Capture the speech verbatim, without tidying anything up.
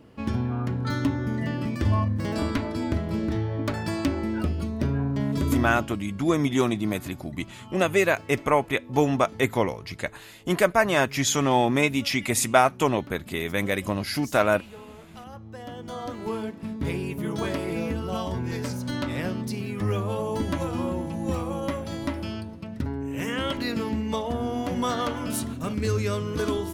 Di due milioni di metri cubi, una vera e propria bomba ecologica. In Campania ci sono medici che si battono perché venga riconosciuta la